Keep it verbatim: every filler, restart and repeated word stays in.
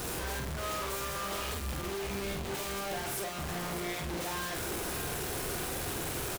Mi corazón me dirá.